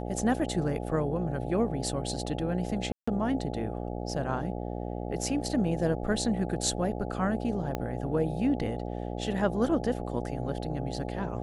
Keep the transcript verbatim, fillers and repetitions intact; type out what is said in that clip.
"It's never too late for a woman of your resources to do anything she has a mind to do," said I. "It seems to me that a person who could swipe a Carnegie Library the way you did should have little difficulty in lifting a musicale."